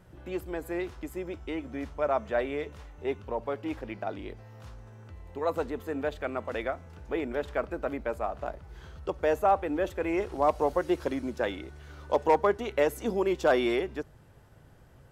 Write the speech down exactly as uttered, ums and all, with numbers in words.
तीस में से किसी भी एक द्वीप पर आप जाइए, एक प्रॉपर्टी खरीद डालिए। थोड़ा सा जेब से इन्वेस्ट करना पड़ेगा, भाई इन्वेस्ट करते तभी पैसा आता है। तो पैसा आप इन्वेस्ट करिए, वहाँ प्रॉपर्टी खरीदनी चाहिए और प्रॉपर्टी ऐसी होनी चाहिए जिस